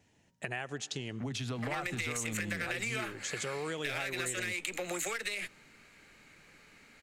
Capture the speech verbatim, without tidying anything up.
An average team, which is a lot this early in the year. It's a really high rating.